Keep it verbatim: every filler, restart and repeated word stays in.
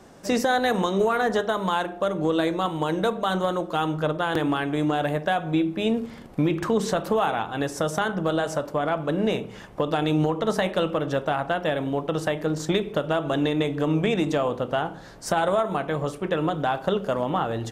સીસા અને મંગવાણા જતા માર્ગ પર ગોલાઈમાં મંડપ બાંધવાનું કામ કરતા અને માંડવીમાં રહેતા બિપિન મીઠુ સથવારા અને સશાંત બલા સથવારા બંને પોતાની મોટરસાઇકલ પર જતા હતા ત્યારે મોટરસાઇકલ સ્લીપ થતા બંનેને ગંભીર ઇજાઓ થતા સારવાર માટે હોસ્પિટલમાં દાખલ કરવામાં આવેલ છે।